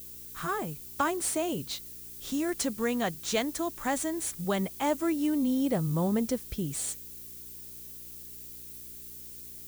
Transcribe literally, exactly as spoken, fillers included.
Hi, I'm Sage, here to bring a gentle presence whenever you need a moment of peace.